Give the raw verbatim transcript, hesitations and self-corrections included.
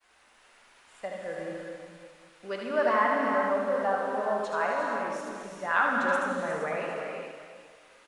said Herbie. Would you have had me remember that little child who was stooping down just in my way?